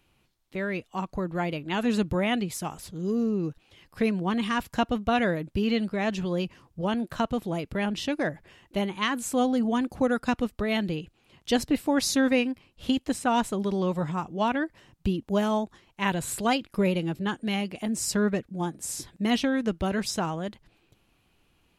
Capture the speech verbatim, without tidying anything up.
Very awkward writing. Now there's a brandy sauce. Ooh. Cream one half cup of butter and beat in gradually one cup of light brown sugar. Then add slowly one quarter cup of brandy. Just before serving, heat the sauce a little over hot water, beat well, add a slight grating of nutmeg, and serve at once. Measure the butter solid.